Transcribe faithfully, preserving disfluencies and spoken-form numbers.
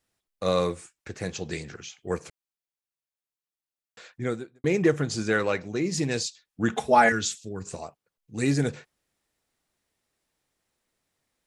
of potential dangers or th- you know, the, the main difference is there, like laziness requires forethought. Laziness